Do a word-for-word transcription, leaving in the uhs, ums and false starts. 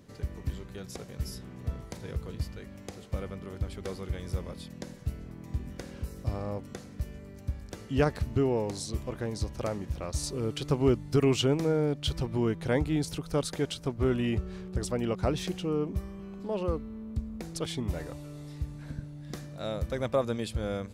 tutaj w pobliżu Kielce, więc w tej okolicy tutaj też parę wędrówek nam się udało zorganizować. A jak było z organizatorami tras? Czy to były drużyny, czy to były kręgi instruktorskie, czy to byli tak zwani lokalsi, czy może coś innego? Tak naprawdę mieliśmy